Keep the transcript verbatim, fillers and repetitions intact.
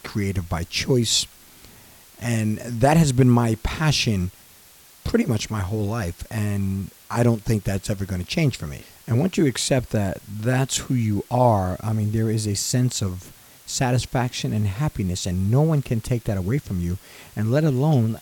creative by choice. And that has been my passion pretty much my whole life. And I don't think that's ever going to change for me. And once you accept that that's who you are, I mean, there is a sense of satisfaction and happiness, and no one can take that away from you. And let alone